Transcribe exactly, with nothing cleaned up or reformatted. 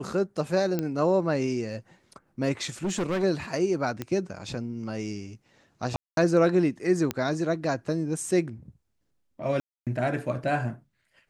خطة فعلا ان هو ما ي... ما يكشفلوش الراجل الحقيقي بعد كده، عشان ما ي... عشان عايز الراجل يتأذي، وكان عايز يرجع التاني ده السجن. اه، انت عارف وقتها